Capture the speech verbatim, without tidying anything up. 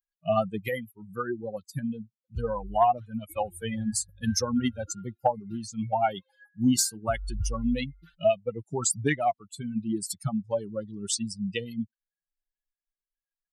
Uh, the games were very well attended. There are a lot of N F L fans in Germany. That's a big part of the reason why we selected Germany. Uh, but, of course, the big opportunity is to come play a regular season game.